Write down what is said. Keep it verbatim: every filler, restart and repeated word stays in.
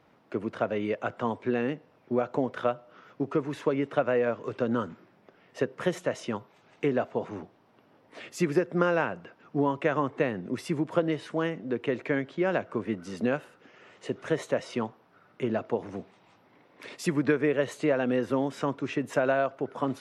que vous travaillez à temps plein ou à contrat, ou que vous soyez travailleur autonome. Cette prestation est là pour vous. Si vous êtes malade ou en quarantaine, ou si vous prenez soin de quelqu'un qui a la covid dix-neuf, cette prestation est là pour vous. Si vous devez rester à la maison sans toucher de salaire pour prendre